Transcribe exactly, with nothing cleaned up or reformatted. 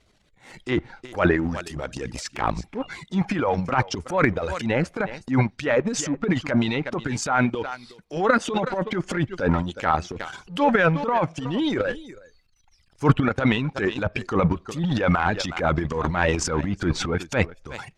E, quale ultima via di scampo, infilò un braccio fuori dalla finestra e un piede su per il caminetto pensando: ora sono proprio fritta in ogni caso, dove andrò a finire? Fortunatamente la piccola bottiglia magica aveva ormai esaurito il suo effetto